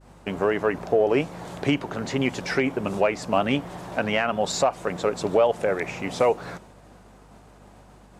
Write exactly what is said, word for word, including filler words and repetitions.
Very, very poorly. People continue to treat them and waste money, and the animal's suffering, so it's a welfare issue. So